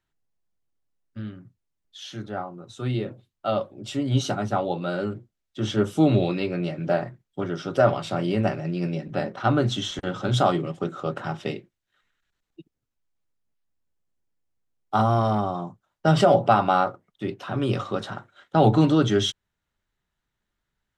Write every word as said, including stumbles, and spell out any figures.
嗯，是这样的，所以呃，其实你想一想，我们就是父母那个年代，或者说再往上爷爷奶奶那个年代，他们其实很少有人会喝咖啡啊。但像我爸妈，对，他们也喝茶，但我更多的觉得是。